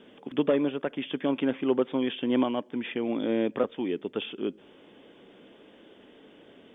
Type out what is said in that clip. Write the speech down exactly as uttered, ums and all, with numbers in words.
Dodajmy, że takiej szczepionki na chwilę obecną jeszcze nie ma, nad tym się pracuje. To też